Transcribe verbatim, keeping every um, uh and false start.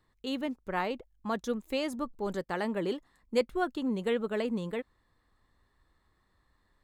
Eventbrite மற்றும் Facebook போன்ற தளங்களில் நெட்வொர்க்கிங் நிகழ்வுகளை நீங்கள்